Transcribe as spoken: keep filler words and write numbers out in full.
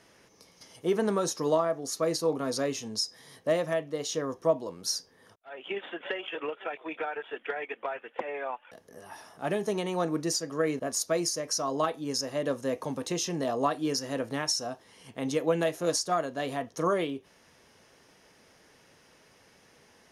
Even the most reliable space organizations, they have had their share of problems. Uh, Houston Station looks like we got us a dragon by the tail. I don't think anyone would disagree that SpaceX are light years ahead of their competition, they are light years ahead of NASA, and yet when they first started they had three.